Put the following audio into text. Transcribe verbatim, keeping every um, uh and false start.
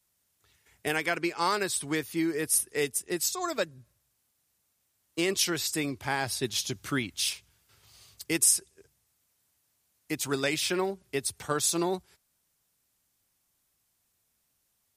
And I got to be honest with you, it's it's it's sort of a interesting passage to preach. It's it's relational, it's personal.